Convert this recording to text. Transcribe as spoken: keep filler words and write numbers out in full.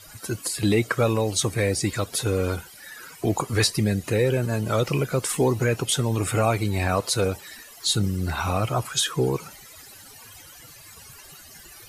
Het, het leek wel alsof hij zich had uh, ook vestimentair en, en uiterlijk had voorbereid op zijn ondervraging. Hij had uh, zijn haar afgeschoren.